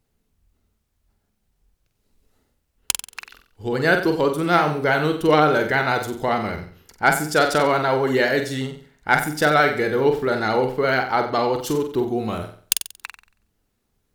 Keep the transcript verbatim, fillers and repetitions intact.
Ho nye toxɔdunu amuganutoa le Ghana dukɔa me. Asitsatsa wɔnawo yia edzi. Asitsala geɖewo ƒlena woƒe agbawo tso Togo me.